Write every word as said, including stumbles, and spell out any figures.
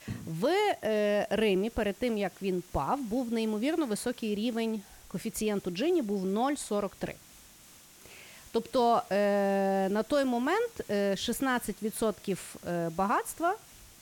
В е, Римі, перед тим, як він пав, був неймовірно високий рівень коефіцієнту Джині, був нуль цілих сорок три. Тобто е, на той момент е, шістнадцять відсотків багатства